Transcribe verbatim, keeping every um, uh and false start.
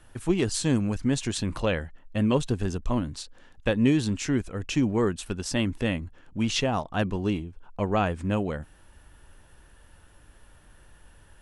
If we assume with Mister Sinclair, and most of his opponents, that news and truth are two words for the same thing, we shall, I believe, arrive nowhere.